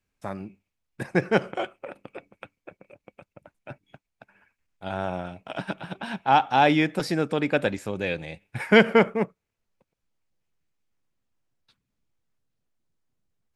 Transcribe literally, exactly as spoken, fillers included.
さん。ああ、あ、ああいう年の取り方理想だよね。